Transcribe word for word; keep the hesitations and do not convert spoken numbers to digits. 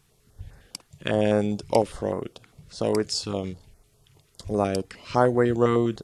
and off-road. So it's um, like highway road